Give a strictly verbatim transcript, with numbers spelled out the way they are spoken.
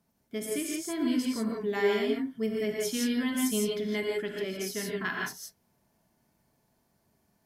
The system is compliant with the Children's Internet Protection Act.